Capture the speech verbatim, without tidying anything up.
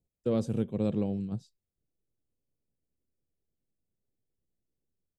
te va a hacer recordarlo aún más.